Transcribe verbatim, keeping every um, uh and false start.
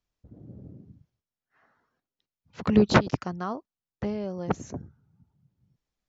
включить канал тлс